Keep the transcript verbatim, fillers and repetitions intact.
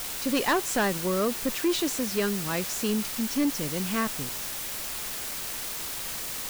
To the outside world, Patricius's young wife seemed contented and happy.